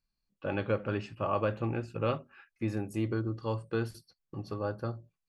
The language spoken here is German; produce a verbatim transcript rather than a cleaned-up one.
deine körperliche Verarbeitung ist, oder? Wie sensibel du drauf bist und so weiter.